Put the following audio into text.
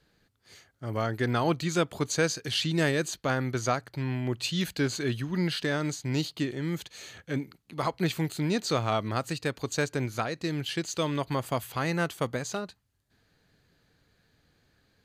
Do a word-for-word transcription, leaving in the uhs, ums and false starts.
Aber genau dieser Prozess schien ja jetzt beim besagten Motiv des äh, Judensterns nicht geimpft äh, überhaupt nicht funktioniert zu haben. Hat sich der Prozess denn seit dem Shitstorm nochmal verfeinert, verbessert?